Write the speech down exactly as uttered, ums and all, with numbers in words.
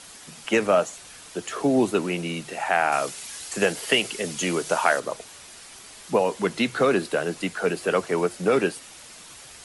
give us the tools that we need to have to then think and do at the higher level. Well, what Deep Code has done is Deep Code has said, okay, let's notice